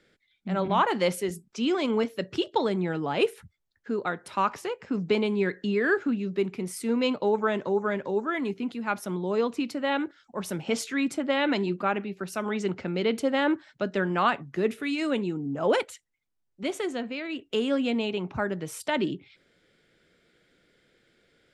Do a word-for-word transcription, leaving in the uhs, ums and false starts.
And mm-hmm. a lot of this is dealing with the people in your life who are toxic, who've been in your ear, who you've been consuming over and over and over, and you think you have some loyalty to them or some history to them, and you've got to be for some reason committed to them, but they're not good for you and you know it. This is a very alienating part of the study.